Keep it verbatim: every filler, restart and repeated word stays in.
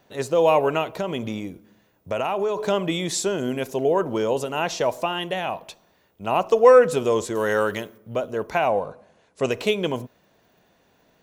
as though I were not coming to you. But I will come to you soon, if the Lord wills, and I shall find out, not the words of those who are arrogant, but their power. For the kingdom of